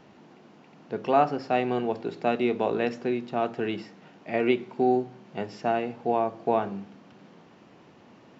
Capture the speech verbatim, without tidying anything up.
the class assignment was to study about Leslie Charteris Eric Khoo and Sai Hua Kuan